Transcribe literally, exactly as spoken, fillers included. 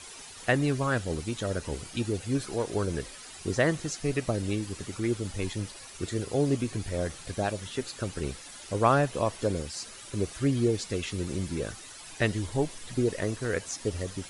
and the arrival of each article, either of use or ornament, was anticipated by me with a degree of impatience which can only be compared to that of a ship's company arrived off Delos from a three-year station in India, and who hoped to be at anchor at Spithead before